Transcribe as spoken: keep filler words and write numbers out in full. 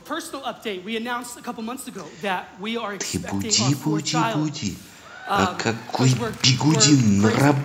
Personal update. We announced a couple months ago that we are expecting our fourth child. А какой бигуди на работе.